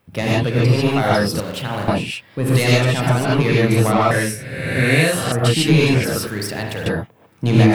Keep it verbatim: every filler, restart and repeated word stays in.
Again, the containing fire is still a challenge, with damage counts unclear in these waters. Areas are too dangerous for crews to enter. New